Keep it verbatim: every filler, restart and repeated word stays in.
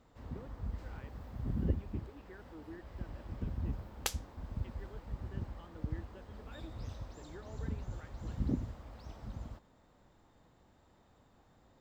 go subscribe so that you can be here for Weird Stuff episode two. If you're listening to this on the Weird Stuff in the Bible channel, then you're already in the right place.